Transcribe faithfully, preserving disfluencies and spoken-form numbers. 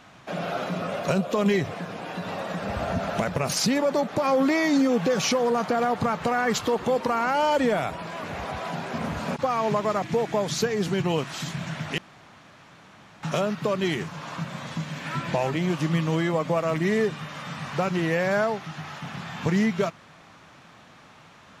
Antony. Vai pra cima do Paulinho. Deixou o lateral pra trás. Tocou pra área. Paulo agora há pouco aos seis minutos. Antony. Paulinho diminuiu agora ali. Daniel. Briga.